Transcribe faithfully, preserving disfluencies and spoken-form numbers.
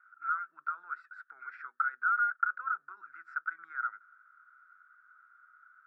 Нам удалось с помощью Гайдара, который был вице-премьером.